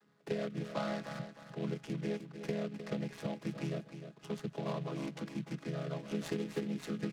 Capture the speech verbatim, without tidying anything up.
Perdu, pour le Québec, perdu connexion P P A. Ça c'est pour envoyer toutes les P P A. Alors je sélectionne sur des